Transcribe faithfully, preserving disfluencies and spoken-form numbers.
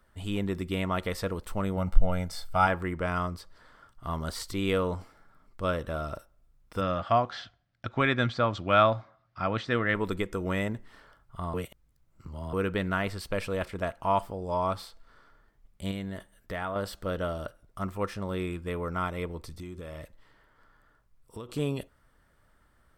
He ended the game, like I said, with twenty-one points, five rebounds, um, a steal. But uh, the Hawks acquitted themselves well. I wish they were able to get the win. Uh, it would have been nice, especially after that awful loss in Dallas. But uh, unfortunately, they were not able to do that. Looking